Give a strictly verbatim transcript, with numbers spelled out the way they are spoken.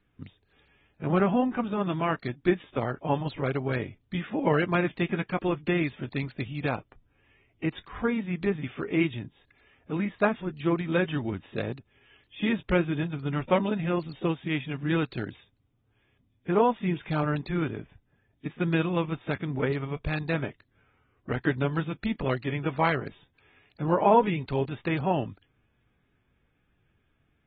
And when a home comes on the market, bids start almost right away. Before, it might have taken a couple of days for things to heat up. It's crazy busy for agents. At least that's what Jody Ledgerwood said. She is president of the Northumberland Hills Association of Realtors. It all seems counterintuitive. It's the middle of a second wave of a pandemic. Record numbers of people are getting the virus, and we're all being told to stay home.